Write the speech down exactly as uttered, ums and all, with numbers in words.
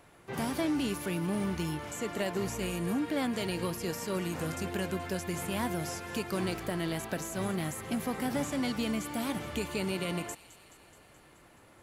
Cada envío Freemundi se traduce en un plan de negocios sólidos y productos deseados que conectan a las personas enfocadas en el bienestar, que generan